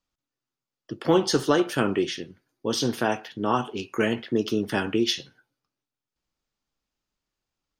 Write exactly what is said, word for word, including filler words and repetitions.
The Points of Light Foundation was in fact not a grant-making foundation.